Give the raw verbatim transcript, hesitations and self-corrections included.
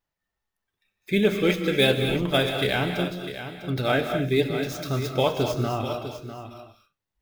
Viele Früchte werden unreif geerntet und reifen während des Transportes nach.